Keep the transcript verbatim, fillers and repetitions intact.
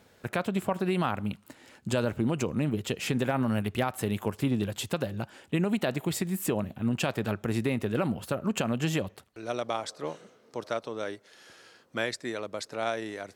Mercato di Forte dei Marmi. Già dal primo giorno, invece, scenderanno nelle piazze e nei cortili della cittadella le novità di questa edizione, annunciate dal presidente della mostra, Luciano Gesiot. L'alabastro, portato dai maestri alabastrai